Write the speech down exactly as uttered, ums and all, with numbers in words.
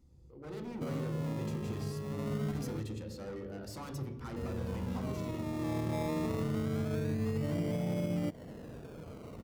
Whenever you read a literature piece of literature, so a scientific paper that's been published in